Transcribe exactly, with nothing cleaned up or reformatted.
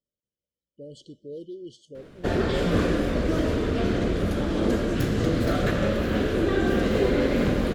Das Gebäude ist zwar